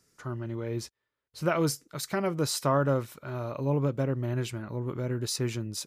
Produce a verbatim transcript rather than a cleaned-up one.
term anyways. So that was, that was kind of the start of uh, a little bit better management, a little bit better decisions